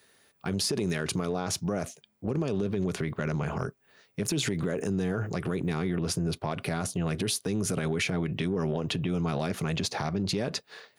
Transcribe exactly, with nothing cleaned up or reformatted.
I'm sitting there to my last breath. What am I living with regret in my heart? If there's regret in there, like right now, you're listening to this podcast and you're like, there's things that I wish I would do or want to do in my life and I just haven't yet.